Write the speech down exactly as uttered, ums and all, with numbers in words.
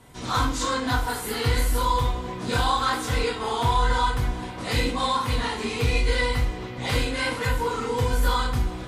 همچون نفس صبح یا قطره باران، ای ماه ندیده، ای مهر فروزان،